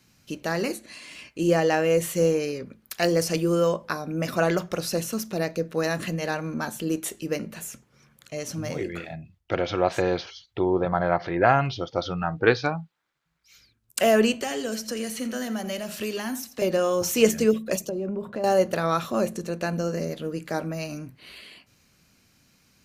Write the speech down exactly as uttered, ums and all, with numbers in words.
digitales y a la vez eh, les ayudo a mejorar los procesos para que puedan generar más leads y ventas. Eso me Muy dedico. bien. ¿Pero eso lo haces tú de manera freelance o estás en una empresa? Eh, ahorita lo estoy haciendo de manera freelance, pero sí Muy estoy, bien. bus- estoy en búsqueda de trabajo, estoy tratando de reubicarme